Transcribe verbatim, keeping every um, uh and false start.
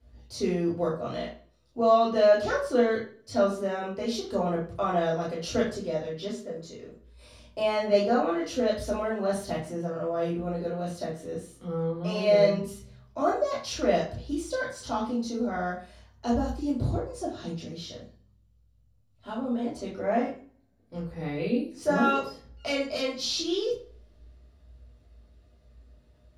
to work on it. Well, the counselor tells them they should go on a on a like a trip together, just them two. And they go on a trip somewhere in West Texas. I don't know why you'd want to go to West Texas. Mm-hmm. And on that trip, he starts talking to her about the importance of hydration. How romantic, right? Okay. So, what? and and she